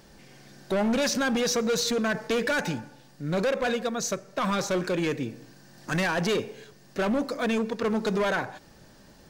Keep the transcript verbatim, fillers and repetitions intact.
કોંગ્રેસના બે સદસ્યોના ટેકાથી નગરપાલિકામાં સત્તા હાંસલ કરી હતી અને આજે પ્રમુખ અને ઉપપ્રમુખ દ્વારા